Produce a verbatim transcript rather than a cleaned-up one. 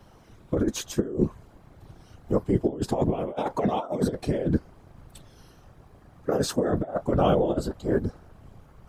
But it's true. You know, people always talk about it back when I was a kid. But I swear, back when I was a kid,